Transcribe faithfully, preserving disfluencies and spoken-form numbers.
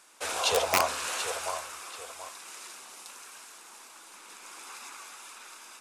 کرمان.